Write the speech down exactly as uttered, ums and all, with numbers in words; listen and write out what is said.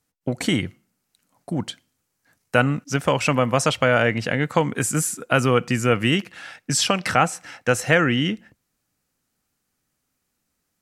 Okay, gut. Dann sind wir auch schon beim Wasserspeier eigentlich angekommen. Es ist, also dieser Weg ist schon krass, dass Harry